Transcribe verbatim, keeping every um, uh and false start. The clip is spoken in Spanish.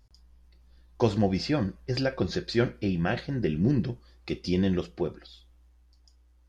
Cosmovisión es la concepción e imagen del mundo que tienen los pueblos.